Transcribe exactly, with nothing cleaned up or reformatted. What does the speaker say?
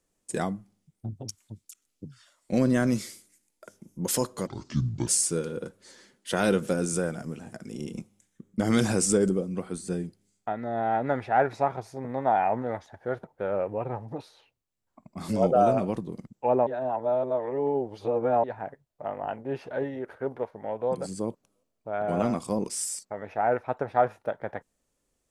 يا عم، عموما يعني بفكر أكيد بس. بس آه، مش عارف بقى ازاي نعملها يعني. نعملها ازاي دي بقى، نروح ازاي؟ انا انا مش عارف صح، خاصة ان انا عمري ما سافرت بره مصر ولا ولا انا برضو. ولا يعني ولا عروض ولا اي حاجة، فما عنديش اي خبرة في الموضوع ده. بالظبط. ف... ولا انا خالص. فمش عارف، حتى مش عارف